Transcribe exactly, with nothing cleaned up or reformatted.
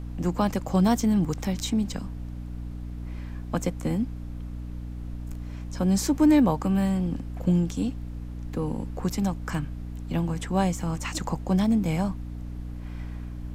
누구한테 권하지는 못할 취미죠. 어쨌든 저는 수분을 머금은 공기, 또 고즈넉함 이런 걸 좋아해서 자주 걷곤 하는데요.